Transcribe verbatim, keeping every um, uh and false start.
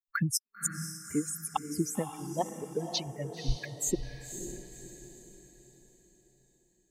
Conspiracists are so central left, urging them to consider.